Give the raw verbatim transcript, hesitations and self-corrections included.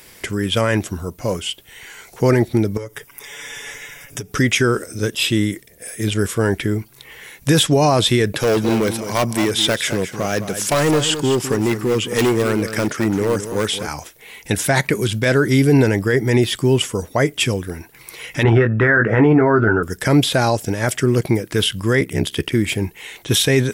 to resign from her post. Quoting from the book, the preacher that she is referring to, this was, he had told them with obvious sectional pride, the finest school for Negroes anywhere in the country, north or south. In fact, it was better even than a great many schools for white children. And he had dared any Northerner to come south and, after looking at this great institution, to say that